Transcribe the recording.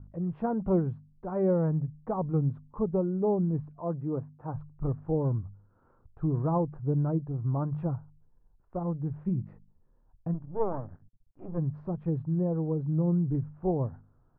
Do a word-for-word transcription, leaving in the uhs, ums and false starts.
Enchanters, dire and goblins could alone this arduous task perform, to rout the Knight of Mancha, foul defeat, and war, even such as ne'er was known before.